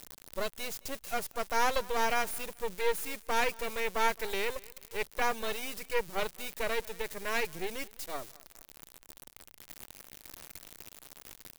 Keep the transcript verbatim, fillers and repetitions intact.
प्रतिष्ठित अस्पताल द्वारा सिर्फ बेसी पाई कमेबाक लेल एकटा मरीज के भर्ती करैत देखनाइ घृणित छल।